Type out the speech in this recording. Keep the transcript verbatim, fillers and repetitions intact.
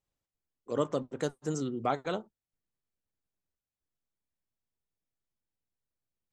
جربت قبل كده تنزل بعجله؟